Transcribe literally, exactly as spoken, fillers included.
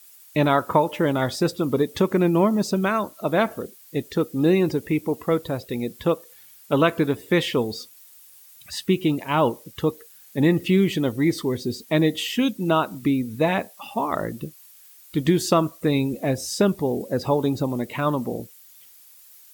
in our culture, in our system, but it took an enormous amount of effort. It took millions of people protesting. It took elected officials speaking out. It took an infusion of resources, and it should not be that hard to do something as simple as holding someone accountable